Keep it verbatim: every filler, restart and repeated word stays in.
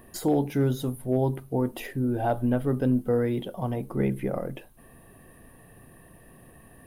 Soldiers of World War Two have never been buried on a graveyard.